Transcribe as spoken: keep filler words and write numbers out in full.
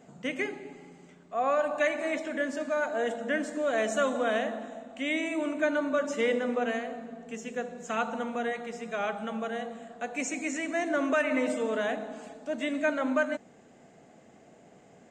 ठीक है। और कई कई स्टूडेंट्सों का स्टूडेंट्स को ऐसा हुआ है कि उनका नंबर छह नंबर है, किसी का सात नंबर है, किसी का आठ नंबर है, और किसी किसी में नंबर ही नहीं शो हो रहा है। तो जिनका नंबर नहीं